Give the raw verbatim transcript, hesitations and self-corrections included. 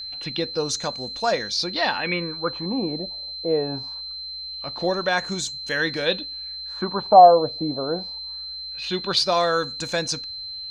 to get those couple of players. So yeah, I mean, what you need is a quarterback who's very good, superstar receivers, superstar defensive,